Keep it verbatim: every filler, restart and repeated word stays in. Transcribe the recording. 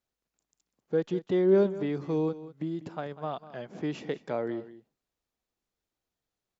Vegetarian Bee Hoon Bee Tai Mak and fish head curry